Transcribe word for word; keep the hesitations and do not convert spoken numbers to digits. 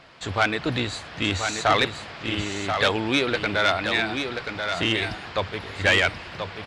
Subhan itu disalib, didahului oleh kendaraannya, oleh kendaraannya si Taufik Hidayat.